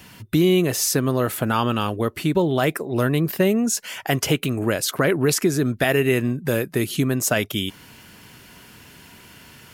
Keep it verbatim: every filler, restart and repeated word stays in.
being a similar phenomenon where people like learning things and taking risk, right? Risk is embedded in the, the human psyche.